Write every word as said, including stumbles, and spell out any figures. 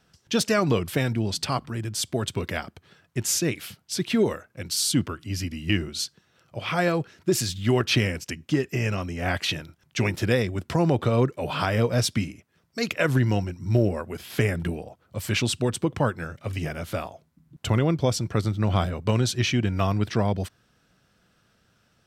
Just download FanDuel's top-rated sportsbook app. It's safe, secure, and super easy to use. Ohio, this is your chance to get in on the action. Join today with promo code OhioSB. Make every moment more with FanDuel, official sportsbook partner of the N F L. twenty-one plus and present in Ohio. Bonus issued and non-withdrawable.